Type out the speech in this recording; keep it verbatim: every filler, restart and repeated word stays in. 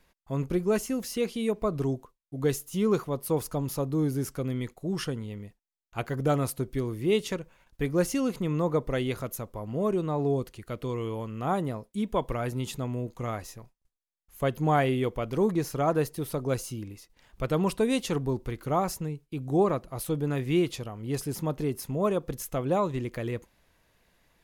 Он пригласил всех ее подруг, угостил их в отцовском саду изысканными кушаньями, а когда наступил вечер, пригласил их немного проехаться по морю на лодке, которую он нанял и по-праздничному украсил. Фатьма и ее подруги с радостью согласились, потому что вечер был прекрасный, и город, особенно вечером, если смотреть с моря, представлял великолепно.